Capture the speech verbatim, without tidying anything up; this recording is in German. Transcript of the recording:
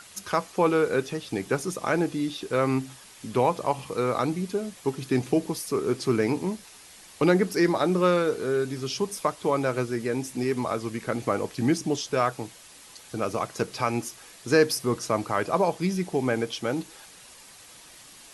kraftvolle äh, Technik. Das ist eine, die ich ähm, dort auch äh, anbiete, wirklich den Fokus zu, äh, zu lenken. Und dann gibt es eben andere, äh, diese Schutzfaktoren der Resilienz neben, also wie kann ich meinen Optimismus stärken, das sind also Akzeptanz, Selbstwirksamkeit, aber auch Risikomanagement.